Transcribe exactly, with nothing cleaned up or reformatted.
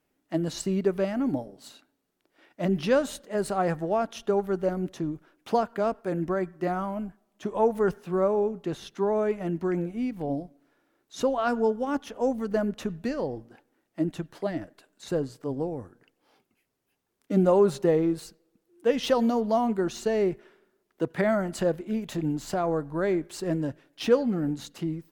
and the seed of animals. And just as I have watched over them to pluck up and break down, to overthrow, destroy, and bring evil, so I will watch over them to build and to plant, says the Lord. In those days, they shall no longer say, the parents have eaten sour grapes, and the children's teeth